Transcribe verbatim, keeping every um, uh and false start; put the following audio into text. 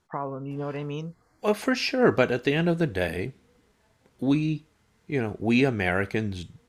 problem. You know what I mean? Well, for sure, but at the end of the day, we, you know, we Americans